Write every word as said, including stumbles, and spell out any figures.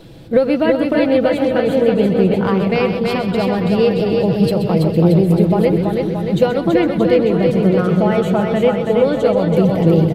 রবিবার দুপুরে নির্বাচন কমিশনে বিএনপির আয় ব্যয়ের হিসাব জমা দিয়ে এই অভিযোগ করেন তিনি। রিজভী বলেন, জনগণের ভোটে নির্বাচিত না হওয়ায় সরকারের কোনো জবাবদিহিতা নেই।